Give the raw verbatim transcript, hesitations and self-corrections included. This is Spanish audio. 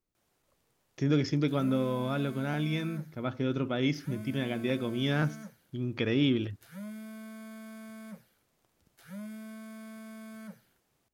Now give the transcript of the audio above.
Siento que siempre cuando hablo con alguien, capaz que de otro país, me tira una cantidad de comidas increíble.